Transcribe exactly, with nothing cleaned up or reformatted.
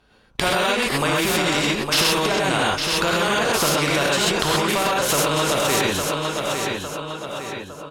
ठराविक मैफिलीत श्रोत्यांना कर्नाटक संगीताची थोडीफार समज असेल.